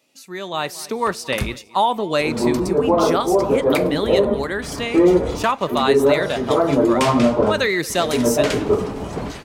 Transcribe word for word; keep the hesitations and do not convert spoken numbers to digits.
Real-life store stage all the way to do we just hit a million orders stage? Shopify's there to help you grow. Whether you're selling